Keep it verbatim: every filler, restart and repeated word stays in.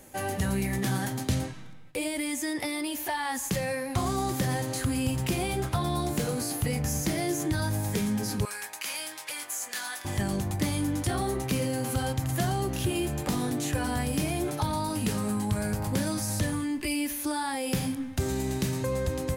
No, you're not. It isn't any faster. All that tweaking, all those fixes, nothing's working, it's not helping. Don't give up though, keep on trying. All your work will soon be flying.